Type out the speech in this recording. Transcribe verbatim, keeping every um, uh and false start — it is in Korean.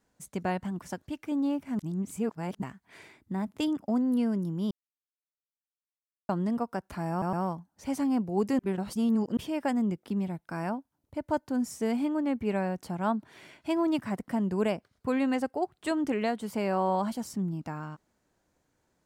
페스티벌 방구석 피크닉 한님 수고했다. Nothing on you 님이 없는 것 같아요. 세상의 모든 블러싱 피해가는 느낌이랄까요? 페퍼톤스 행운을 빌어요처럼 행운이 가득한 노래 볼륨에서 꼭 좀 들려주세요 하셨습니다.